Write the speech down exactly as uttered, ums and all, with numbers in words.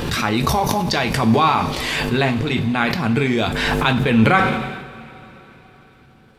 ไขข้อข้องใจคำว่าแหล่งผลิตนายทหารเรืออันเป็นราก